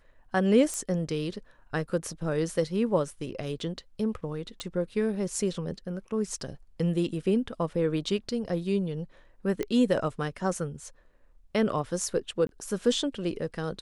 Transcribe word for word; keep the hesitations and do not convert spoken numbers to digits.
unless, indeed, I could suppose that he was the agent employed to procure her settlement in the cloister, in the event of her rejecting a union with either of my cousins, an office which would sufficiently account